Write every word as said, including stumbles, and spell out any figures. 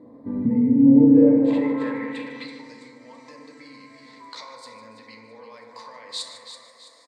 May you mold them, shape them into the people that you want them to be, causing them to be more like Christ.